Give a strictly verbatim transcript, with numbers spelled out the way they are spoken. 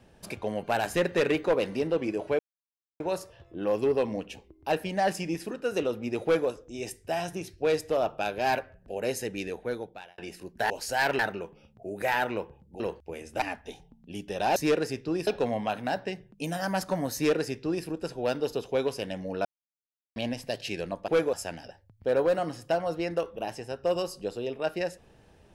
que como para hacerte rico vendiendo videojuegos, lo dudo mucho. Al final, si disfrutas de los videojuegos y estás dispuesto a pagar por ese videojuego para disfrutar, gozarlo, jugarlo, pues date. Literal, cierres si tú disfrutas como magnate. Y nada más como cierres si tú disfrutas jugando estos juegos en emulador. También está chido, no pasa nada. Pero bueno, nos estamos viendo. Gracias a todos. Yo soy el Rafias.